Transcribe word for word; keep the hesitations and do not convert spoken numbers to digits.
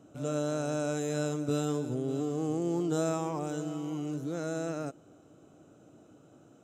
لا يبغون عنها